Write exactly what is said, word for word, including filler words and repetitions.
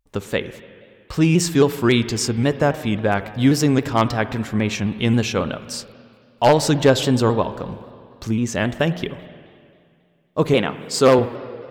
the faith. Please feel free to submit that feedback using the contact information in the show notes. All suggestions are welcome. Please and thank you. Okay now, so